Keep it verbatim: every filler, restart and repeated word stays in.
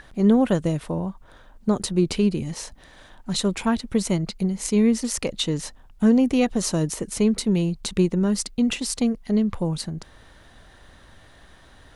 In order, therefore, not to be tedious, I shall try to present in a series of sketches only the episodes that seem to me to be the most interesting and important.